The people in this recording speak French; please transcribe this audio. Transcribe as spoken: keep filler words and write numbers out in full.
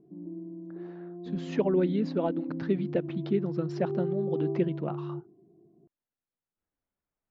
Ce surloyer sera donc très vite appliqué dans un certain nombre de territoires.